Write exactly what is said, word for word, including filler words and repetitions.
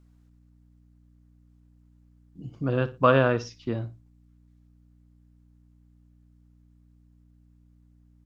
Evet, bayağı eski ya.